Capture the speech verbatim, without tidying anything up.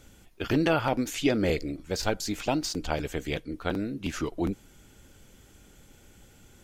Rinder haben vier Mägen, weshalb sie Pflanzenteile verwerten können, die für un